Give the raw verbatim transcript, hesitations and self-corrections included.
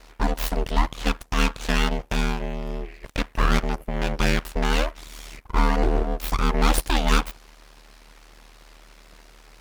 Und zum Glück hat Bergheim ähm, Abgeordnetenmandat mehr und äh, möchte jetzt